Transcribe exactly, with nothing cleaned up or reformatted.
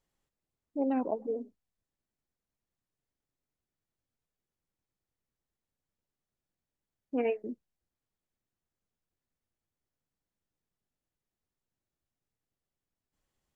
يا نهار أبيض. يعني